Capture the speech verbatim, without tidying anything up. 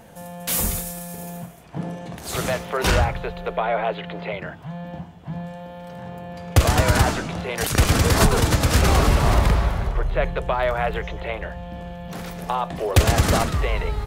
Prevent further access to the biohazard container. Biohazard container. Protect the biohazard container. Op four, last stop standing.